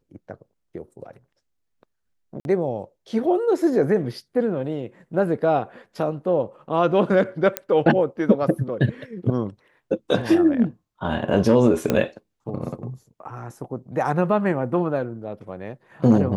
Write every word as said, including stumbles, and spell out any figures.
言った記憶があります。でも、基本の筋は全部知ってるのになぜかちゃんと、ああ、どうなるんだと思うっていうのがすごい。うん。そうなのよ。はい。上手ですよね。そうそうそう。ああ、そこで、あの場面はどうなるんだとかね。あれ、